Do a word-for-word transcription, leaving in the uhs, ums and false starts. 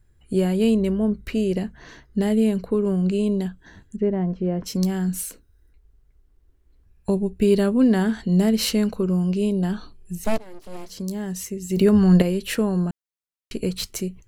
yayo einemu omupiira nari enkurungu ina z'erangi ya kinyaasi. Obupiira buna narishi enkurungu ina z'erangi ya kinyaasi ziri omunda y'ekyoma ekiti.